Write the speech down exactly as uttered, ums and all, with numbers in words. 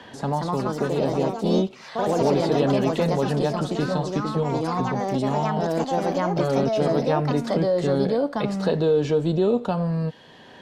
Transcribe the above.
Récemment sur les séries asiatiques, pour les séries américaines, moi j'aime bien tout ce qui est science-fiction, donc je regarde des trucs, extraits de jeux vidéo comme